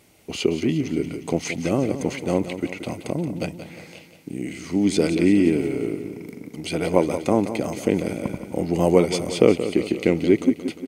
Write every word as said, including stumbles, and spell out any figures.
pour survivre, le, le confident, la confidente qui peut tout entendre, ben, vous allez, euh, vous allez avoir l'attente qu'enfin, la, on vous renvoie l'ascenseur, que quelqu'un vous écoute.